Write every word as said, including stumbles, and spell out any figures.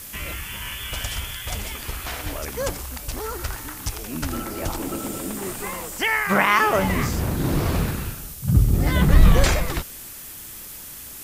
Browns.